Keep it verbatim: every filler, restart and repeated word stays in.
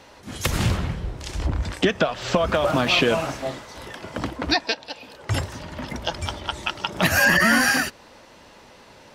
Get the fuck off my ship.